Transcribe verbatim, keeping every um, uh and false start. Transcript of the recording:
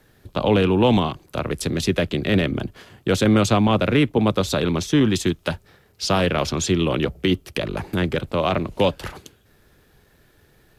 Mutta oleilulomaa tarvitsemme sitäkin enemmän. Jos emme osaa maata riippumatossa ilman syyllisyyttä, sairaus on silloin jo pitkällä. Näin kertoo Arno Kotro.